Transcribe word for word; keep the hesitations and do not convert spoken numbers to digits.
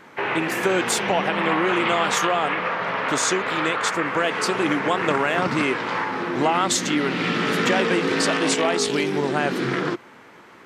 In third spot, having a really nice run. Kasuki next from Brad Tilley, who won the round here last year. And if J B picks up this race win, we'll have